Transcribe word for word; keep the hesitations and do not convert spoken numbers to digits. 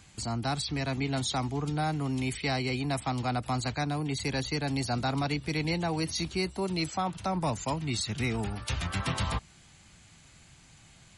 Zandary sy miaramila ny samborina noho ny fiahiahiana fanonganam-panjakana ho ny seraseran'ny zandarmarim-pirenena ho etsika eto ny fampitambavao n'izy ireo.